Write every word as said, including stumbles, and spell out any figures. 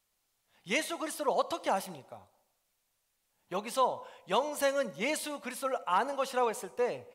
예수 그리스도를 어떻게 아십니까? 여기서 영생은 예수 그리스도를 아는 것이라고 했을 때